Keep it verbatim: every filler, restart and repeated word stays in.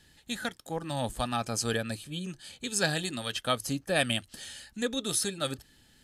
і хардкорного фаната «Зоряних війн», і взагалі новачка в цій темі. Не буду сильно від...